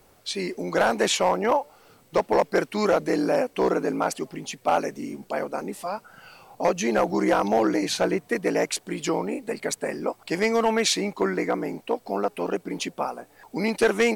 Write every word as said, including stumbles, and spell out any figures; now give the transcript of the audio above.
Sì, un grande sogno. Dopo l'apertura della torre del mastio principale di un paio d'anni fa, oggi inauguriamo le salette delle ex prigioni del castello che vengono messe in collegamento con la torre principale. Un intervento